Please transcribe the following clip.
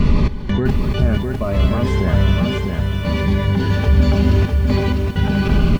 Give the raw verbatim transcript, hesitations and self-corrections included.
Bird by a Mustang.